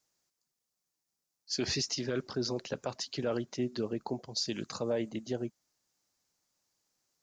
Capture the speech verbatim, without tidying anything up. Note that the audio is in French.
Ce festival présente la particularité de récompenser le travail des directeurs.